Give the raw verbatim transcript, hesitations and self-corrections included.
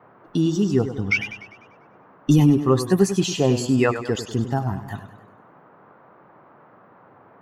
И ее тоже. Я не просто восхищаюсь ее актерским талантом.